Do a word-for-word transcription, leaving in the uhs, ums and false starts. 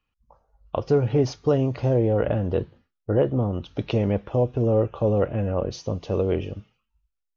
After his playing career ended, Redmond became a popular color analyst on television.